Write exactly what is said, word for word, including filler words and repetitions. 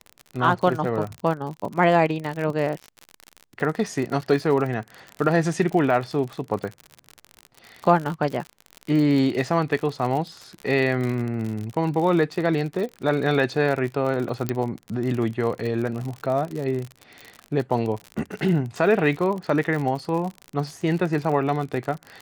No Ah, estoy conozco, seguro. conozco. Margarina creo que es. Creo que sí, no estoy seguro, Gina. Pero es ese circular su, su pote. Conozco ya. Y esa manteca usamos em, con un poco de leche caliente. La, la leche derrito, el, o sea, tipo diluyo el- la nuez moscada y ahí le pongo. Sale rico, sale cremoso. No se siente así el sabor de la manteca.